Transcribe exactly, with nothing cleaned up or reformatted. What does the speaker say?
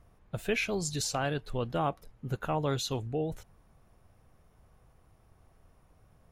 Officials decided to adopt the colors of both